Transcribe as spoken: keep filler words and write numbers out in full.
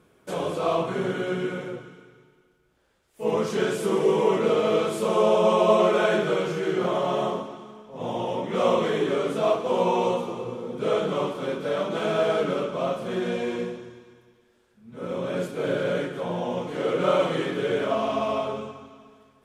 Sans armure, fauché sous le soleil de juin, en glorieux apôtres de notre éternelle patrie, ne respectant que leur idéal,